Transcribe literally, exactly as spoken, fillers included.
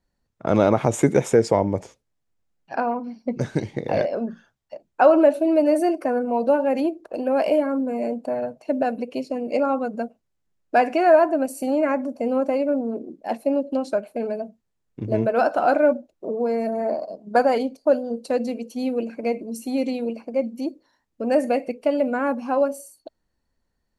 انا انا حسيت احساسه عامه. اه. اول ما الفيلم نزل كان الموضوع غريب، اللي هو ايه يا عم انت بتحب ابلكيشن، ايه العبط ده؟ بعد كده بعد ما السنين عدت، ان هو تقريبا من ألفين واتناشر الفيلم ده، لما مهم. الوقت قرب وبدأ يدخل تشات جي بي تي والحاجات وسيري والحاجات دي، والناس بقت تتكلم معاها بهوس،